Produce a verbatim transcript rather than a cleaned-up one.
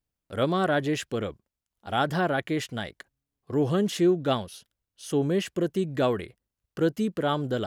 Rama Rajesh Parab, Radha Rakesh Naik, Rohan Shiv Gawas, Somesh Prateek Gawade, Prateep Ram Dalal.